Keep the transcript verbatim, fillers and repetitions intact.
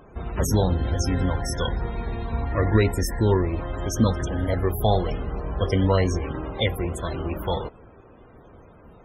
as long as you do not stop. Our greatest glory is not in never falling, but in rising every time we fall.